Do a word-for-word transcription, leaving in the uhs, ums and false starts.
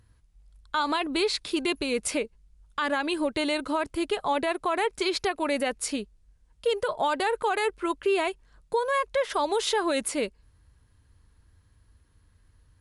আমার বেশ খিদে পেয়েছে আর আমি হোটেলের ঘর থেকে অর্ডার করার চেষ্টা করে যাচ্ছি, কিন্তু অর্ডার করার প্রক্রিয়ায় কোনো একটা সমস্যা হয়েছে।